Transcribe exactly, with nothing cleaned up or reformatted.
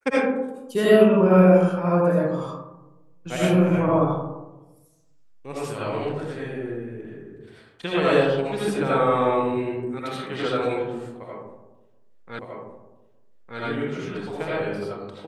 Quelle horreur. Ah ouais, d'accord. Ouais. Je vois. Non, c'était vraiment très... Pire voyage. En plus, c'était un, un truc que j'attendais de fou, quoi. Un, un lieu que je voulais trop faire et ça m'a trop